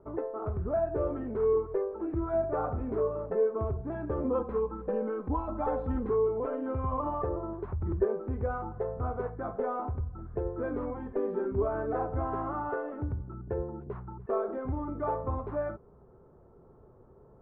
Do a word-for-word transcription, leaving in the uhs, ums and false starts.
Jouer domino, jouer casino, devant de moto, il me voit cachimbo, voyons. Tu viens cigare avec ta fière, c'est nous ici, je vois la caille. Pas de monde qui pense.